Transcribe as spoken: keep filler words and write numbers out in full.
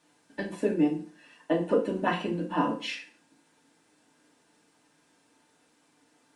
and thummim and put them back in the pouch.